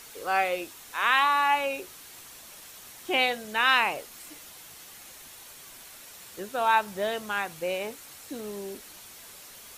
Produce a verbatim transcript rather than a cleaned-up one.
Like, I cannot. And so I've done my best to